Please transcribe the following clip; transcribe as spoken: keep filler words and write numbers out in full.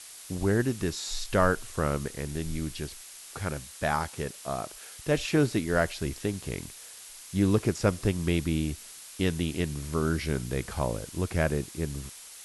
where did this start from, and then you just kind of back it up. That shows that you're actually thinking. You look at something maybe in the inversion, they call it. Look at it in